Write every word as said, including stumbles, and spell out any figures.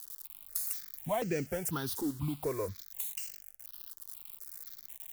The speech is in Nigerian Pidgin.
Why dem paint my school blue color?